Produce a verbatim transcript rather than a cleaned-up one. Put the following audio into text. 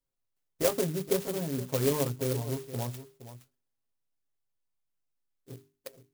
يقصد دي كده شبه الطيارة كده معروف في مصر.